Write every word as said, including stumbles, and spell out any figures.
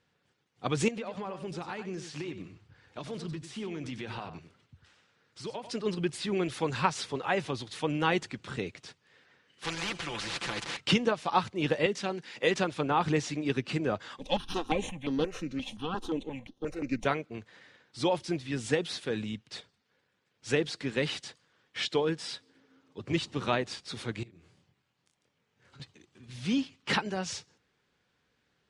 Aber sehen wir auch mal auf unser eigenes Leben, auf unsere Beziehungen, die wir haben. So oft sind unsere Beziehungen von Hass, von Eifersucht, von Neid geprägt, von Lieblosigkeit. Kinder verachten ihre Eltern, Eltern vernachlässigen ihre Kinder. Und oft zerreißen wir Menschen durch Worte und, und, und in Gedanken. So oft sind wir selbstverliebt, selbstgerecht, stolz und nicht bereit zu vergeben. Und wie kann das